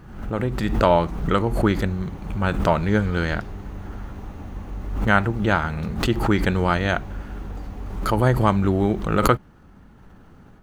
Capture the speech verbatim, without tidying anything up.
เราได้ติดต่อแล้วก็คุยกันมาต่อเนื่องเลยอะงานทุกอย่างที่คุยกันไว้อะเขาให้ความรู้แล้วก็